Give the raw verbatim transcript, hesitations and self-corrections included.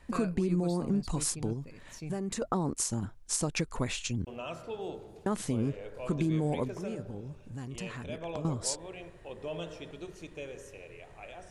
could be more impossible than to answer such a question. Nothing could be more agreeable than to have it asked.